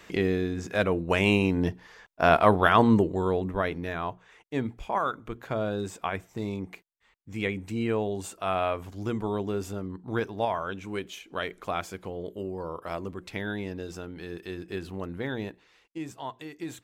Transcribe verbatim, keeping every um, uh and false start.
is at a wane uh, around the world right now, in part because I think the ideals of liberalism writ large, which, right, classical or uh, libertarianism is, is, is one variant, is is